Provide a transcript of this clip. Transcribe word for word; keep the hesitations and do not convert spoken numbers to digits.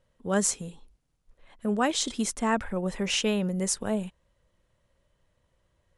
Was he? And why should he stab her with her shame in this way?